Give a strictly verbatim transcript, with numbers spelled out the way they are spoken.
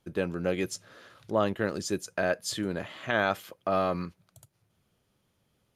the Denver Nuggets. Line currently sits at two and a half. Um,